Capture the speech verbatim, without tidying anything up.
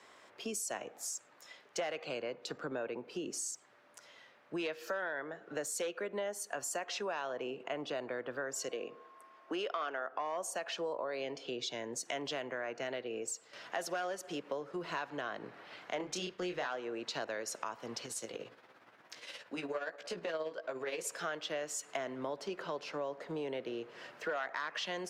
peace sites dedicated to promoting peace. We affirm the sacredness of sexuality and gender diversity. We honor all sexual orientations and gender identities, as well as people who have none, and deeply value each other's authenticity. We work to build a race-conscious and multicultural community through our actions